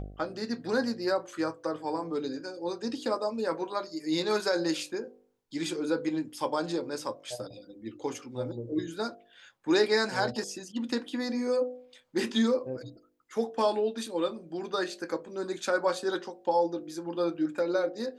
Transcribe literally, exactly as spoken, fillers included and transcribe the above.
Hani dedi bu ne dedi ya fiyatlar falan böyle dedi. O da dedi ki adam da ya buralar yeni özelleşti. Giriş özel bir Sabancı'ya ne satmışlar yani bir koç grubuna. O yüzden buraya gelen herkes siz gibi tepki veriyor ve diyor evet. Çok pahalı olduğu için oranın burada işte kapının önündeki çay bahçeleri çok pahalıdır. Bizi burada da dürterler diye